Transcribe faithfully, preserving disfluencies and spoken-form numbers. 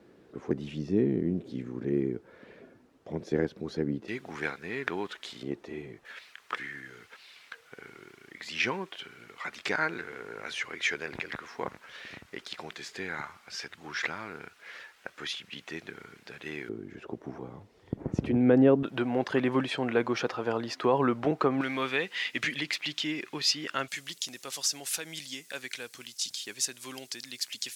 deux fois divisées, une qui voulait prendre ses responsabilités, gouverner, l'autre qui était plus euh, exigeante, radicale, euh, insurrectionnelle quelquefois, et qui contestait à, à cette gauche-là euh, la possibilité de, d'aller euh, jusqu'au pouvoir. C'est une manière de montrer l'évolution de la gauche à travers l'histoire, le bon comme le mauvais, et puis l'expliquer aussi à un public qui n'est pas forcément familier avec la politique. Il y avait cette volonté de l'expliquer